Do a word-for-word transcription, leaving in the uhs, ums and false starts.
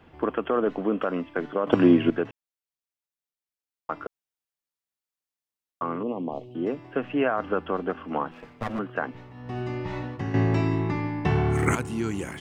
Purtător de cuvânt al Inspectoratului Județean în luna martie să fie arzător de frumoase. La mulți ani! Radio Iași.